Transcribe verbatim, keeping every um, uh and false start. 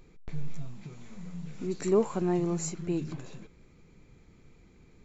ведь леха на велосипеде